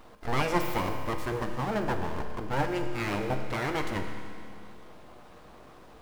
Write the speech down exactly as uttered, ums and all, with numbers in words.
Eliza said that from the hole in the wall, a burning eye looked down at her.